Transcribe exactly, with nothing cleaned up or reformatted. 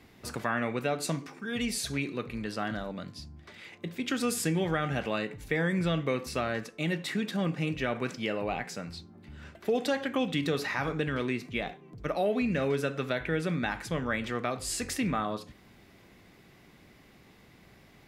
Husqvarna without some pretty sweet looking design elements. It features a single round headlight, fairings on both sides, and a two-tone paint job with yellow accents. Full technical details haven't been released yet, but all we know is that the Vectra has a maximum range of about sixty miles